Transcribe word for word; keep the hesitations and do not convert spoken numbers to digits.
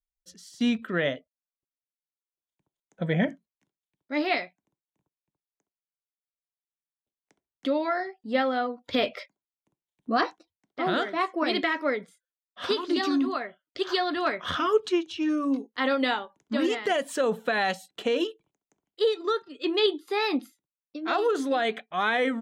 secret. Over here? Right here. Door, yellow, pick. What? Backwards. Huh? Backwards. Read it backwards. Pick yellow you... door. Pick yellow door. How did you... I don't know. Don't read ask. that so fast, Kate? It looked... It made sense. It made I was sense. like, I